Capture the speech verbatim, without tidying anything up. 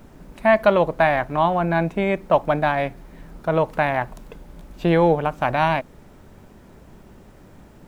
แค่กระโหลกแตกเนาะวันนั้นที่ตกบันไดกระโหลกแตกชิลรักษาได้